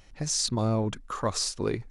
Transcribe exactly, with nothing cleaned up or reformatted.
has smiled crossly.